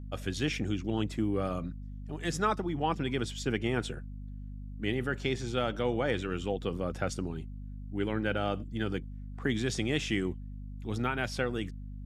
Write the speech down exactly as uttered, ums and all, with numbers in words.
a physician who's willing to, um, it's not that we want them to give a specific answer. Many of our cases uh, go away as a result of uh, testimony. We learned that, uh, you know, the pre-existing issue was not necessarily